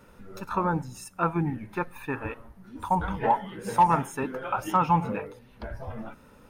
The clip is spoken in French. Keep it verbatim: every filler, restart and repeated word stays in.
quatre-vingt-dix avenue du Cap Ferret, trente-trois, cent vingt-sept à Saint-Jean-d'Illac